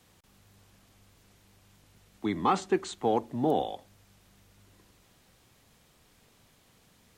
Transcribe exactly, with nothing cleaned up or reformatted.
We must export more.